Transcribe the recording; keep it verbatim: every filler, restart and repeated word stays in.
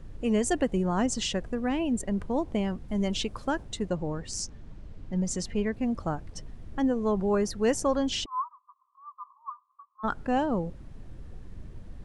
Elizabeth Eliza shook the reins and pulled them, and then she clucked to the horse. And Missus Peterkin clucked, and the little boys whistled and shouted, but still the horse would not go.